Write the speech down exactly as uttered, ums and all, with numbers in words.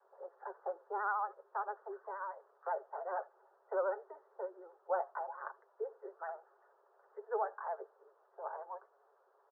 It's upside down. It's not upside down. It's right side up. So let me just show you what I have. This is my, this is what I received. So I want